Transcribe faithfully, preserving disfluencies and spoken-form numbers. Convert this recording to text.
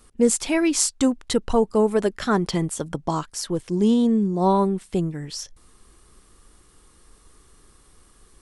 Miss Terry stooped to poke over the contents of the box with lean, long fingers.